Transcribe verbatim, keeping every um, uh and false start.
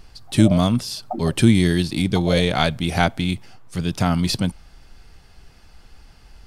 two months or two years. Either way, I'd be happy for the time we spent